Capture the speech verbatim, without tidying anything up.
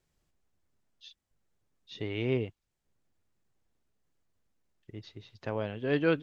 Sí, sí, sí, sí, está bueno. Yo, yo